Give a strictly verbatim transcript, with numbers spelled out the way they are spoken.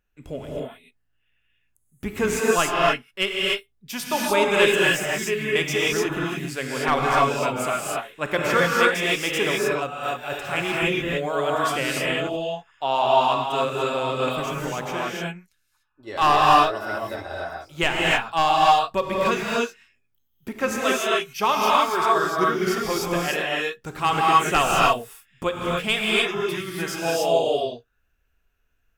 point. Because, like, like it, it, just the way that it's executed makes it really confusing with how it is on the website. Like, I'm sure it makes it, makes it a, a, a tiny bit more understandable on the, the, the official collection. Yeah, uh, yeah, yeah. Uh, but because, because like, like Jon Schauffer is literally supposed to edit, edit the comic itself, but you can't really do this whole